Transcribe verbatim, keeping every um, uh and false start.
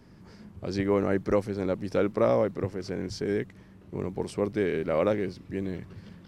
Así que bueno, hay profes en la pista del Prado, hay profes en el C E D E C. Bueno, por suerte, la verdad que viene,